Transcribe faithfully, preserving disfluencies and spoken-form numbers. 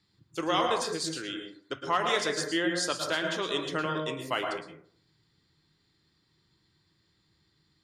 Throughout its history, the party has experienced substantial internal infighting.